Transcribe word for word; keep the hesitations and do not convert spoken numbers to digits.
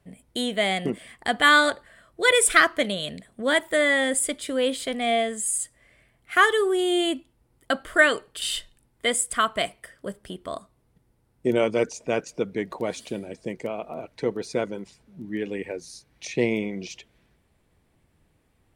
even about what is happening, what the situation is. How do we approach this topic with people? You know, that's that's the big question. I think uh, October seventh really has changed